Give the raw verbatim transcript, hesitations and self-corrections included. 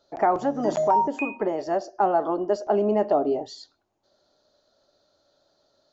a causa d'unes quantes sorpreses a les rondes eliminatòries.